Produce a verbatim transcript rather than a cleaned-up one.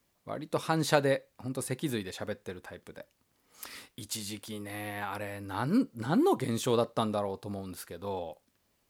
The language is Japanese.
割と反射でほんと脊髄で喋ってるタイプで、一時期ねあれ何何の現象だったんだろうと思うんですけど、